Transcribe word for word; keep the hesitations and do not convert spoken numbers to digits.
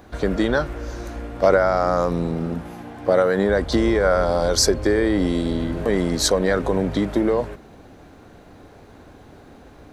Argentina para, para venir aquí a R C T y, y soñar con un título.